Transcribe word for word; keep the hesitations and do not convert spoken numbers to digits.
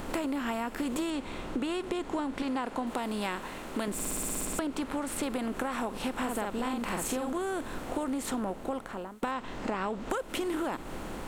फोथायनो हायाखैदि बे भेकुवाम क्लिनार कम्पानिया मोनसे टुवेन्टिफ'र सेभेन ग्राहक हेफाजाब लाइन थासेयावबो हरनि समाव कल खालामबा रावबो फिन होआ।